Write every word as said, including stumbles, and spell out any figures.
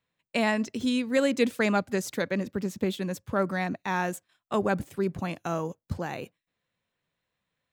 And he really did frame up this trip and his participation in this program as a Web three point oh play.